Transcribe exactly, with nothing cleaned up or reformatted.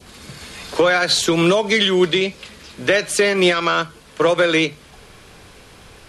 koja su mnogi ljudi decenijama proveli